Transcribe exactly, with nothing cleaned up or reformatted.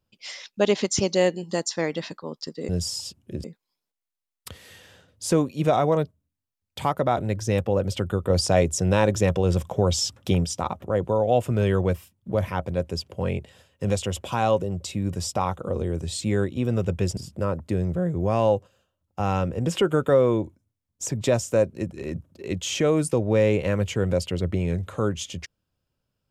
But if it's hidden, that's very difficult to do. This is... So, Eva, I want to talk about an example that Mister Gurko cites, and that example is, of course, GameStop, right? We're all familiar with what happened at this point. Investors piled into the stock earlier this year, even though the business is not doing very well. Um, and Mister Gurko suggests that it, it it shows the way amateur investors are being encouraged to